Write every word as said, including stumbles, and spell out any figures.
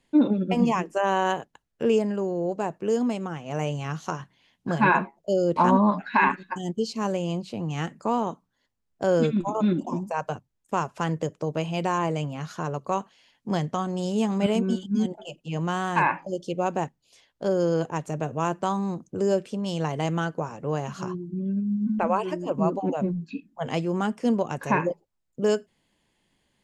อืมอืมอืมยังอยากจะเรียนรู้แบบเรื่องใหม่ๆอะไรอย่างเงี้ยค่ะเหมือนค่ะแบบเอออ๋อถ้าค่ะมีค่ะงานที่ชาเลนจ์อย่างเงี้ยก็เอออืมก็อืมอืมอยากจะแบบฝ่าฟันเติบโตไปให้ได้อะไรอย่างเงี้ยค่ะแล้วก็เหมือนตอนนี้ยังไม่อืได้มีเงินมเก็บเยอะมากค่ะก็เลยคิดว่าแบบเอออาจจะแบบว่าต้องเลือกที่มีรายได้มากกว่าด้วยอะค่ะอืมแต่ว่าถ้าเกิดอืมว่าโบแบบอืมอืมจริงเหมือนอายุมากขึ้นโบอาจจะค่ะ เลือกเลือก